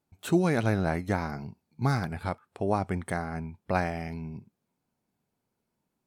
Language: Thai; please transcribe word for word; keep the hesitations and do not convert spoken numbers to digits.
ช่วยอะไรหลายอย่างมากนะครับเพราะว่าเป็นการแปลง